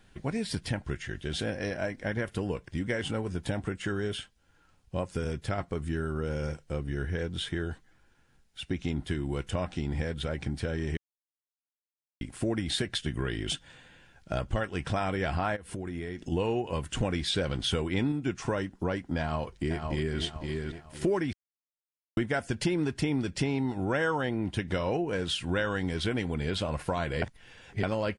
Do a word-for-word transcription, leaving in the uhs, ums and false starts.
What is the temperature? Does I, I'd have to look. Do you guys know what the temperature is off the top of your uh, of your heads here? Speaking to uh, talking heads, I can tell you here, forty-six degrees. Uh, partly cloudy, a high of forty-eight, low of twenty-seven. So in Detroit right now, it now, is now, is now. forty. We've got the team, the team, the team raring to go, as raring as anyone is on a Friday. Kind of like